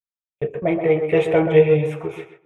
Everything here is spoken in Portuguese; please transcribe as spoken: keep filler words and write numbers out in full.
Eu também tenho questão de riscos.